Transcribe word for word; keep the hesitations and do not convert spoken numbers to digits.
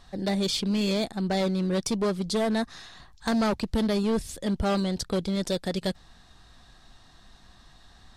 Ndaheshimiye ambaye ni mratibu wa vijana ama ukipenda Youth Empowerment Coordinator katika